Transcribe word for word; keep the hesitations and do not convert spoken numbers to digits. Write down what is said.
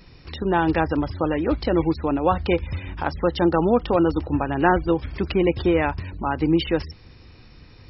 Tunaangaza masuala yote yanayohusu wanawake, haswa changamoto wanazokumbana nazo tukielekea maadhimisho